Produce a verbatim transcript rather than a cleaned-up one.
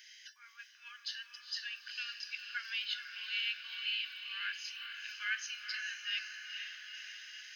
were reported to include information politically embarrassing, embarrassing to the